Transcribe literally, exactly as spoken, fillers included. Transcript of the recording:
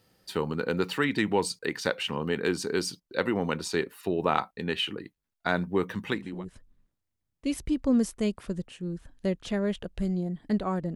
film, and, and the three D was exceptional. I mean, as as everyone went to see it for that initially, and were completely. These people mistake for the truth their cherished opinion and ardent